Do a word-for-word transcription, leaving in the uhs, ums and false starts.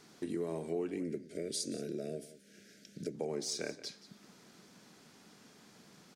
You are holding the person I love, the boy said.